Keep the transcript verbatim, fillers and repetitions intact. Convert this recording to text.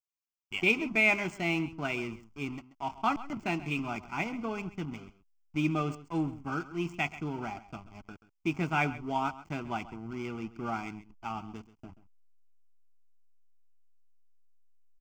Yeah. David Banner saying play is in one hundred percent being like, I am going to make the most overtly sexual rap song ever because I want to, like, really grind on this point.